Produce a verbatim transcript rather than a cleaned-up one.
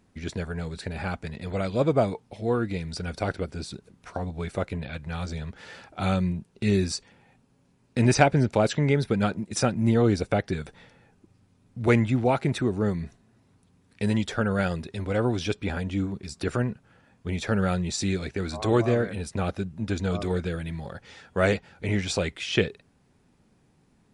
You just never know what's going to happen. And what I love about horror games, and I've talked about this probably fucking ad nauseum, um, is, and this happens in flat screen games, but not, it's not nearly as effective. When you walk into a room and then you turn around and whatever was just behind you is different. When you turn around and you see like there was a door oh, there and it's not, the, there's no door there anymore. Right. And you're just like, shit.